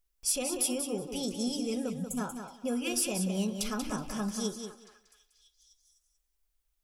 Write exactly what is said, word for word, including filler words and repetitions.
选举舞弊疑云笼罩，纽约选民长岛抗议。